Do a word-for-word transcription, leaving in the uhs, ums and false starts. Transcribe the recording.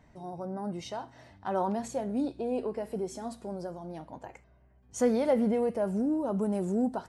ronronnement du chat. Alors merci à lui et au Café des Sciences pour nous avoir mis en contact. Ça y est, la vidéo est à vous, abonnez-vous, partagez.